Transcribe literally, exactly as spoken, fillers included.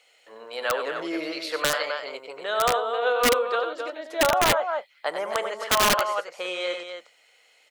And, you know, the music's dramatic, and you think, no, no, Don's gonna die. And then when the TARDIS appeared,